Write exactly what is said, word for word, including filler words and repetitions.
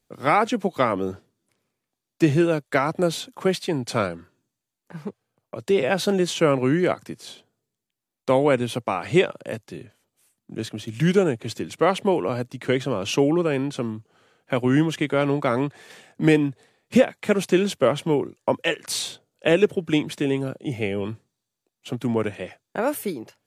Radioprogrammet, det hedder Gartners Question Time. Og det er sådan lidt Søren Ryge-agtigt. Dog er det så bare her, at hvad skal man sige, lytterne kan stille spørgsmål, og at de kører ikke så meget solo derinde, som hr. Ryge måske gør nogle gange. Men her kan du stille spørgsmål om alt. Alle problemstillinger i haven, som du måtte have. Det var fint.